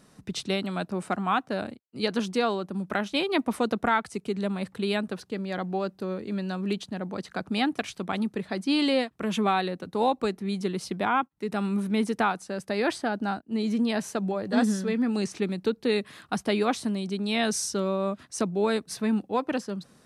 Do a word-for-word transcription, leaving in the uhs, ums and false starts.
впечатлением этого формата. Я даже делала там упражнения по фотопрактике для моих клиентов, с кем я работаю, именно в личной работе как ментор, чтобы они приходили, проживали этот опыт, видели себя. Ты там в медитации остаешься одна наедине с собой, да, mm-hmm. со своими мыслями. Тут ты остаешься наедине с собой, своим образом.